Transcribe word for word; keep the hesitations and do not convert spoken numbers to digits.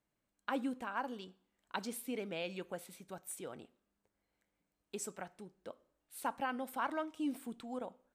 aiutarli a gestire meglio queste situazioni. E soprattutto sapranno farlo anche in futuro,